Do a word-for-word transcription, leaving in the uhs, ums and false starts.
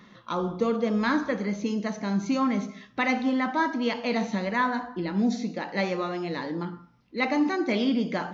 autor de más de trescientas canciones, para quien la patria era sagrada y la música la llevaba en el alma. La cantante lírica